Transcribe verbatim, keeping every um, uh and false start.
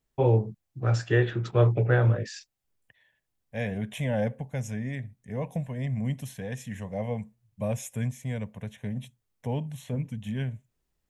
Pô, basquete eu costumava acompanhar mais. É, eu tinha épocas aí, eu acompanhei muito o C S, jogava bastante, sim, era praticamente todo santo dia.